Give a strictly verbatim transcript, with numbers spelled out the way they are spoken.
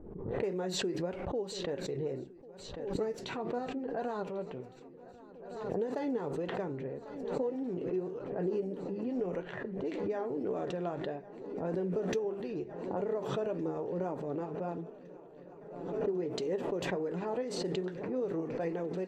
lle mae swyddfa'r post erbyn hyn. Roedd tafarn yr Aradw. Yn y ddeunawfed ganrif, hwn yw yn un, un o'r ychydig iawn o adeiladau a oedd yn bodoli ar yr ochr yma o'r afon Afan. Dywedir bod Hywel Harris y diwygiwr o'r ddeunawfed